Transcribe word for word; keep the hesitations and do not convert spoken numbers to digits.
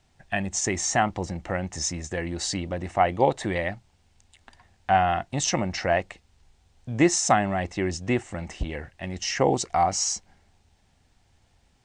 and it says samples in parentheses there, you see. But if I go to a uh, instrument track, this sign right here is different here, and it shows us